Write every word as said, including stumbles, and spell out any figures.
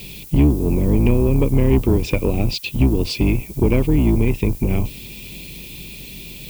You will marry no one but Mary Bruce at last, you will see, whatever you may think now.